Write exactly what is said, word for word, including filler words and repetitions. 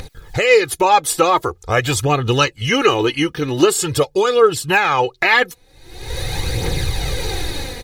Hey, it's Bob Stauffer. I just wanted to let you know that you can listen to Oilers Now ad